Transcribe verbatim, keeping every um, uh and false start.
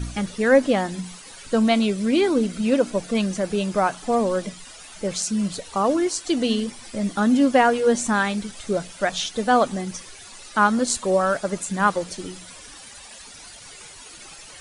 And here again, though many really beautiful things are being brought forward, there seems always to be an undue value assigned to a fresh development on the score of its novelty.